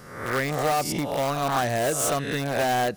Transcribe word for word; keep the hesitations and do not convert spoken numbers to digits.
raindrops keep falling on my head, something that